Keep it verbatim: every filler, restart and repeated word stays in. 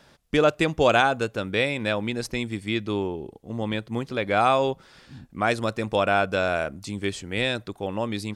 pela temporada também, né? O Minas tem vivido um momento muito legal, mais uma temporada de investimento, com nomes